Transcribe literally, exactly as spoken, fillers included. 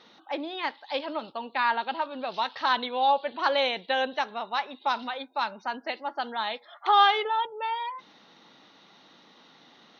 ไอ้นี่ไง ไอ้ถนนตรงกลาง แล้วก็ทำเป็นแบบว่า Carnival เป็นพาเหรด เดินจากแบบว่าอีกฝั่งมาอีกฝั่ง Sunset มา Sunrise เฮ้ย เลิศแม่